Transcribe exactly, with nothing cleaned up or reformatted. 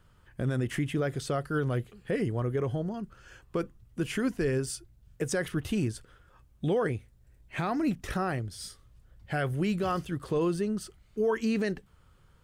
And then they treat you like a sucker and like, hey, you want to get a home loan? But the truth is, it's expertise. Lori, how many times have we gone through closings or even